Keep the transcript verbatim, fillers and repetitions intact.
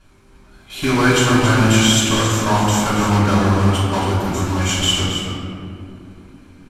He later managed to front Federal Government Public Information System.